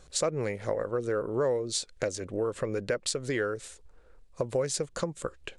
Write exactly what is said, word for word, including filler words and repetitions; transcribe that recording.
Suddenly, however, there arose, as it were from the depths of the earth, a voice of comfort.